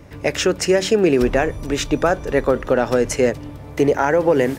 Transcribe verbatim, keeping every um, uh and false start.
একশো ছিয়াশি মিলিমিটার বৃষ্টিপাত রেকর্ড করা হয়েছে। তিনি আরও বলেন,